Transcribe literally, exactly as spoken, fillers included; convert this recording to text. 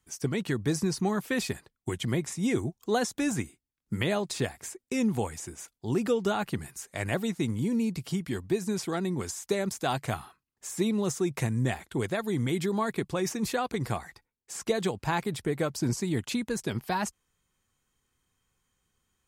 is to make your business more efficient, which makes you less busy. Mail checks, invoices, legal documents, and everything you need to keep your business running with Stamps dot com. Seamlessly connect with every major marketplace and shopping cart. Schedule package pickups and see your cheapest and fast